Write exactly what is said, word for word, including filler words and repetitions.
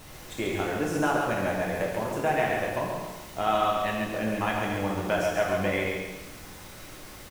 G eight hundred. This is not a plain magnetic headphone. It's a dynamic headphone. Uh, and, and in my opinion, one of the best ever made.